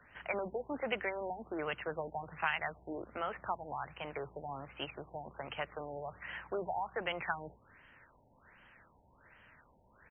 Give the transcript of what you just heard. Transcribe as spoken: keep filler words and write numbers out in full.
In addition to the green monkey, which was identified as the most problematic invasive alien species here in Saint Kitts and Nevis, we've also been trying